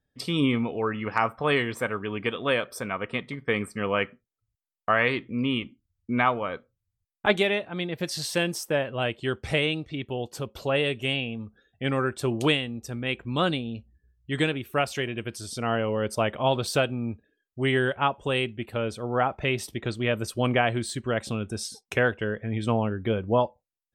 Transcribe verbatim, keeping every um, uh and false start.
team, or you have players that are really good at layups and now they can't do things, and you're like, all right, neat, now what? I get it. I mean, if it's a sense that like you're paying people to play a game in order to win, to make money, you're going to be frustrated if it's a scenario where it's like all of a sudden we're outplayed because, or we're outpaced because we have this one guy who's super excellent at this character and he's no longer good. Well,